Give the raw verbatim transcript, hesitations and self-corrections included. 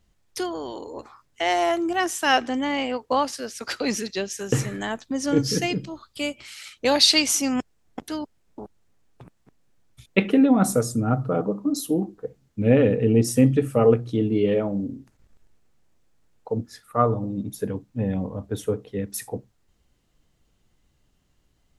Muito é engraçado, né? Eu gosto dessa coisa de assassinato, mas eu não sei por quê. Eu achei assim muito. É que ele é um assassinato água com açúcar, né? Ele sempre fala que ele é um, como que se fala? Um serial, é, uma pessoa que é psicopata.